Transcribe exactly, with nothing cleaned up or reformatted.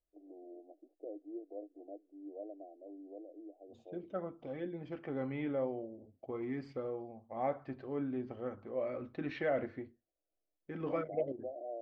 انه مفيش تقدير برضه مادي ولا معنوي ولا اي حاجه بس خالص. انت كنت قايل لي ان شركة جميلة وكويسة، وقعدت تقول لي تغ... قلت لي شعر فيه، ايه اللي ما غير انت عارف رأيك؟ بقى،